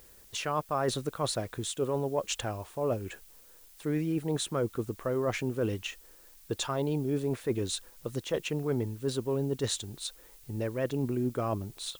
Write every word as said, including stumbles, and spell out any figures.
The sharp eyes of the Cossack who stood on the watchtower followed. Through the evening smoke of the pro-Russian village, the tiny moving figures of the Chechen women visible in the distance, in their red and blue garments.